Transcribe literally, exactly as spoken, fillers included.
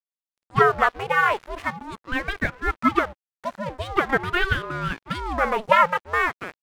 ยอมรับไม่ได้ที่ทำผิดแล้วไม่สามารถขยับก็คือยิ่งจะทำไม่ได้เลยไม่มีมารยาทมาก